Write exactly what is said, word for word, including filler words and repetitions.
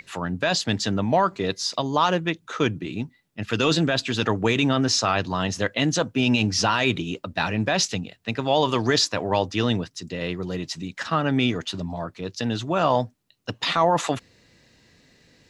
For investments in the markets, a lot of it could be. And for those investors that are waiting on the sidelines, there ends up being anxiety about investing in. Think of all of the risks that we're all dealing with today related to the economy or to the markets, and as well, the powerful